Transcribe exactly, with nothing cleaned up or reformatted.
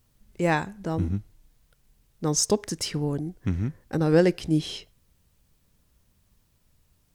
ja, dan, mm-hmm. dan stopt het gewoon. Mm-hmm. En dat wil ik niet.